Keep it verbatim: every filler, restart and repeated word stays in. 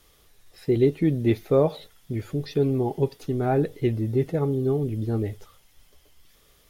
C'est l'étude des forces, du fonctionnement optimal et des déterminants du bien-être.